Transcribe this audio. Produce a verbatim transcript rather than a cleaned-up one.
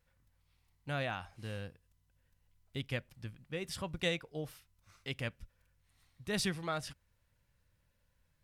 Nou ja, de, ik heb de wetenschap bekeken of ik heb desinformatie